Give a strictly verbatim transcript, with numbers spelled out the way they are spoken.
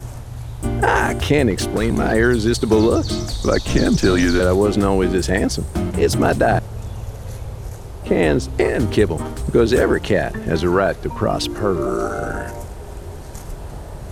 I can't explain my irresistible looks, but I can tell you that I wasn't always this handsome. It's my diet. Cans and kibble, because every cat has a right to prosper.